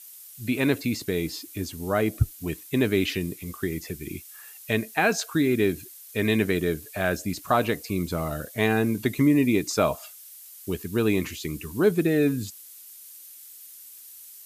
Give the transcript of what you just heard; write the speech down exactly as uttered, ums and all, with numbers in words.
the N F T space is ripe with innovation and creativity. And as creative and innovative as these project teams are, and the community itself, with really interesting derivatives,